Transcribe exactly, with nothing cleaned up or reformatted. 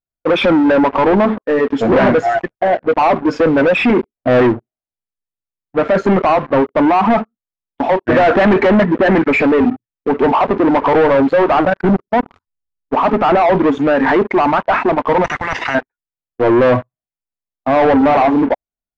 يا باشا المكرونه تسلقها بس تبقى بتعض سنه ماشي. ايوه يبقى فيها سنه عضه وتطلعها تحط بقى تعمل كانك بتعمل بشاميل وتقوم حاطط المكرونه ومزود عليها كريمه طبخ وحاطط عليها عود روزماري، هيطلع معاك احلى مكرونه تاكلها في حياتك والله. اه والله العظيم